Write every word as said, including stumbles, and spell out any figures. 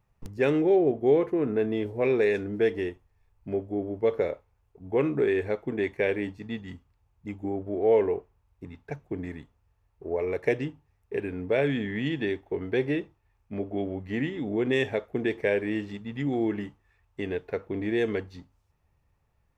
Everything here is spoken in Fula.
Jangowo goto nani holla en mbege mo Gobubaka gonɗo e hakkunde kareji ɗiɗi ɗi Gobu Olo iɗi takkodiri walla kadi eɗen mbawi wiide ko mbege mo Gobu Giri woni hakkunde kareji ɗiɗi oli ina takkodiri e majji.